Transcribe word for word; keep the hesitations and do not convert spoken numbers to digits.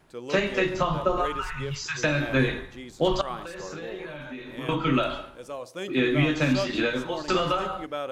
tek tek tahtalar hisse senetleri. O tahtaya sıraya girerdi bloggerlar, üye temsilcileri. O sırada